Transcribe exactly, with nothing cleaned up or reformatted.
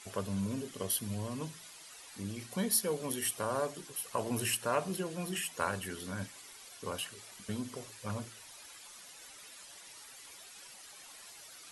Copa do Mundo, próximo ano, e conhecer alguns estados, alguns estados e alguns estádios, né? Eu acho bem importante.